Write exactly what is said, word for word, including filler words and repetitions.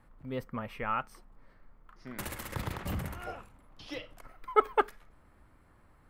missed my shots. Hmm. Oh, shit!